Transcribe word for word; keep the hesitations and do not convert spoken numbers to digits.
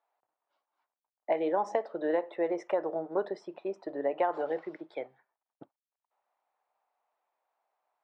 Elle est l'ancêtre de l'actuel escadron motocycliste de la Garde républicaine.